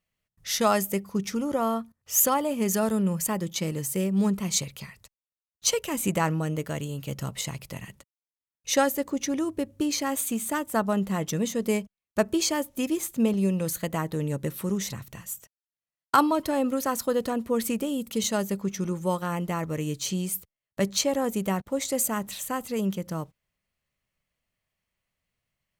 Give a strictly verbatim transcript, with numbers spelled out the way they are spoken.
شازده کوچولو را سال هزار و نهصد و چهل و سه منتشر کرد. چه کسی در ماندگاری این کتاب شک دارد؟ شازده کوچولو به بیش از سیصد زبان ترجمه شده و بیش از دویست میلیون نسخه در دنیا به فروش رفته است. اما تا امروز از خودتان پرسیده اید که شازده کوچولو واقعاً درباره چیست و چه رازی در پشت سطر سطر این کتاب